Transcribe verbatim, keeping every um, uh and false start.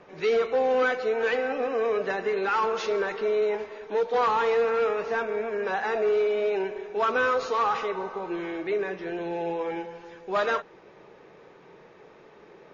ذي قوة عند ذي العرش مكين مطاع ثم أمين وما صاحبكم بمجنون. ولقد